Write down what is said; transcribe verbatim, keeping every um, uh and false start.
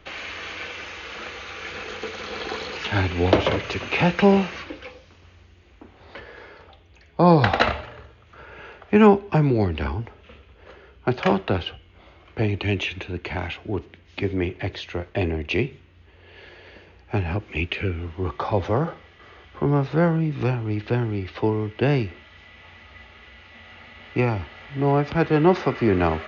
Add water to kettle. Oh, you know, I'm worn down. I thought that paying attention to the cat would give me extra energy and help me to recover from a very, very, very full day. Yeah, no, I've had enough of you now.